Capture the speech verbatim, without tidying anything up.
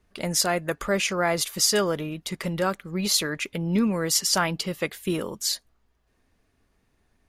inside the pressurized facility to conduct research in numerous scientific fields.